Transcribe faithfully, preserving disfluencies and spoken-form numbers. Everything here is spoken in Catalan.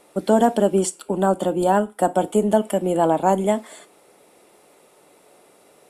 El promotor ha previst un altre vial que, partint del camí de la Ratlla,